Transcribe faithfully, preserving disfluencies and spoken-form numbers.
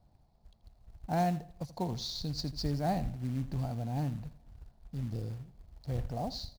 And of course, since it says and, we need to have an and in the where clause.